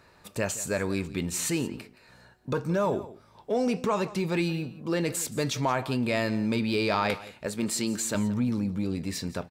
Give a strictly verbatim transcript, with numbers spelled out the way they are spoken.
tests that we've been seeing. But no, only productivity, Linux benchmarking, and maybe A I has been seeing some really, really decent updates.